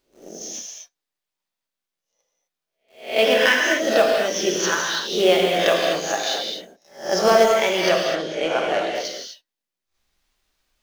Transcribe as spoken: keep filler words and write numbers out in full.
They can access the documents you've attached here in the Documents section, as well as any documents they've uploaded.